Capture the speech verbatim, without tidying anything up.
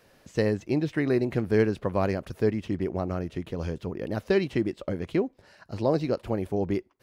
says industry-leading converters providing up to thirty-two bit one ninety-two kilohertz audio. Now, thirty-two bit's overkill. As long as you got twenty-four bit